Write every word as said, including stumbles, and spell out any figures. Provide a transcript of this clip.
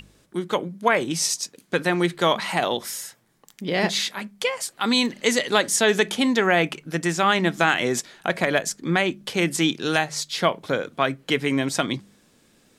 we've got waste, but then we've got health. Yeah. Which I guess, I mean, is it like, so the Kinder Egg, the design of that is, okay, let's make kids eat less chocolate by giving them something